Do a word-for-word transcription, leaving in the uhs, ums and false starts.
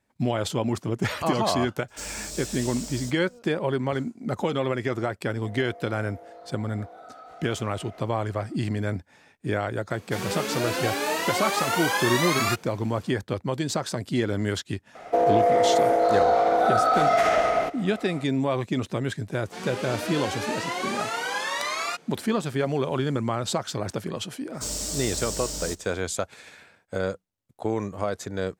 mua ja sua muistavat teoksia. Että, että niin kuin, Goethe oli, mä, olin, mä koin olevani kerta kaikkiaan niin kuin goetheläinen semmoinen persoonallisuutta vaaliva ihminen ja, ja kaikkea saksalaisia. Ja Saksan kulttuuri muuten sitten alkoi mua kiehtoa, että mä otin saksan kielen myöskin lukiossa. Joo. Ja sitten jotenkin mua alkoi kiinnostaa myöskin tämä, tämä, tämä filosofia sitten. Mutta filosofia mulle oli nimenomaan saksalaista filosofiaa. Niin, se on totta itse asiassa. Kun hait sinne